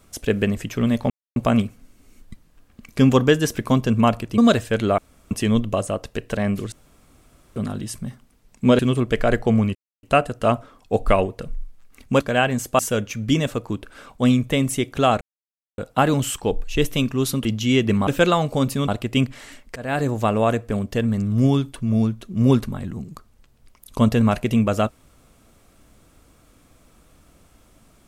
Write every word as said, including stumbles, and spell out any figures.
spre beneficiul unei companii. Când vorbesc despre content marketing, nu mă refer la conținut bazat pe trenduri, jurnalisme. Mă refer la conținutul pe care comunitatea ta o caută. Mă refer care are în spate search bine făcut, o intenție clară, are un scop și este inclus în strategie de marketing. Mă refer la un conținut marketing care are o valoare pe un termen mult, mult, mult mai lung. Content marketing bazat